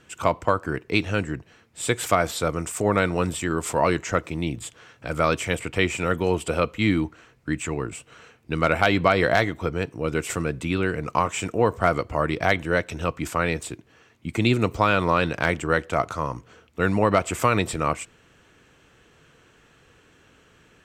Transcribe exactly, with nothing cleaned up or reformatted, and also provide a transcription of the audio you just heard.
Just call Parker at eight hundred, six five seven, four nine one zero for all your trucking needs. At Valley Transportation, our goal is to help you reach yours. No matter how you buy your ag equipment, whether it's from a dealer, an auction, or a private party, AgDirect can help you finance it. You can even apply online at ag direct dot com. Learn more about your financing options.